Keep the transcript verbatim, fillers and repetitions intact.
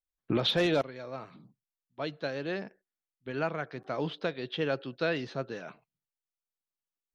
Lasaigarria da, baita ere belarrak eta uztak etxeratuta izatea.